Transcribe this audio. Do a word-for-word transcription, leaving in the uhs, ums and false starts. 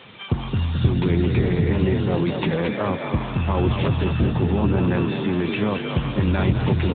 So when you get in it, how we tear it up. I was trusted for Corona, never seen a drop. And now you fucking